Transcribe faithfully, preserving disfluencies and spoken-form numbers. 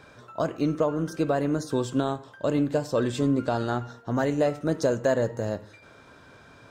और इन प्रॉब्लम्स के बारे में सोचना और इनका सॉल्यूशन निकालना हमारी लाइफ में चलता रहता है।